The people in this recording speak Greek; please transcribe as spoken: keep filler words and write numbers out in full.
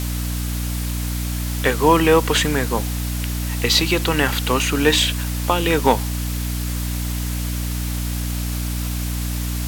Εγώ λέω πως είμαι εγώ. Εσύ για τον εαυτό σου λες πάλι εγώ.